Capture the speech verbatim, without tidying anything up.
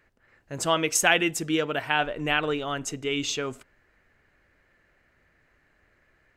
And so I'm excited to be able to have Natalie on today's show.